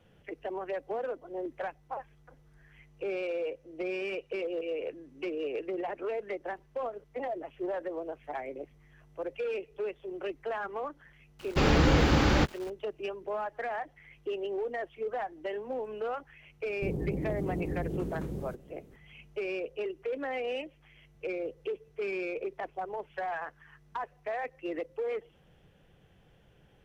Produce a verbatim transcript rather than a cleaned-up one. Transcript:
Estamos de acuerdo con el traspaso eh, de, eh, de, de la red de transporte a la ciudad de Buenos Aires, porque esto es un reclamo que hace mucho tiempo atrás y ninguna ciudad del mundo eh, deja de manejar su transporte. Eh, el tema es eh, este esta famosa acta que después